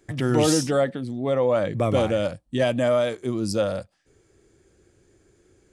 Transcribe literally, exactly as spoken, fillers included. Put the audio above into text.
board of directors went away. Bye-bye. But uh, yeah, no, it was uh,